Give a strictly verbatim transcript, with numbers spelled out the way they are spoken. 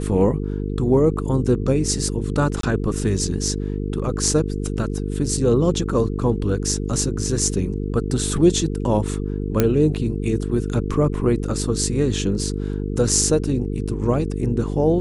four. To work on the basis of that hypothesis, to accept that physiological complex as existing, but to switch it off by linking it with appropriate associations, thus setting it right in the whole